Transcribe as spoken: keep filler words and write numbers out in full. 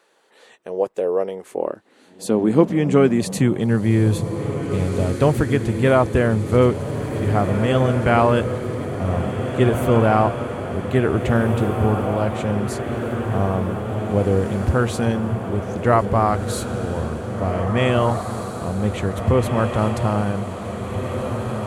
and what they're running for. So we hope you enjoy these two interviews, and uh, don't forget to get out there and vote. If you have a mail-in ballot, uh, get it filled out, or get it returned to the Board of Elections, um, whether in person with the drop box or by mail. Uh, make sure it's postmarked on time.